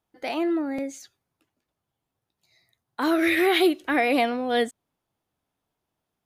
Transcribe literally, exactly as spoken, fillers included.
The animal is. All right, our animal is